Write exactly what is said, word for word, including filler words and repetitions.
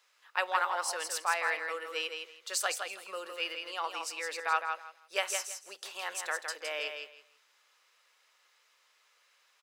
I want to also inspire and motivate, just like you've motivated me all these years about, yes, we can start today.